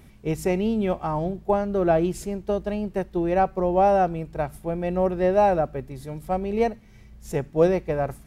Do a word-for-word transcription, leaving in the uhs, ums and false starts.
ese niño, aun cuando la I ciento treinta estuviera aprobada mientras fue menor de edad, la petición familiar, se puede quedar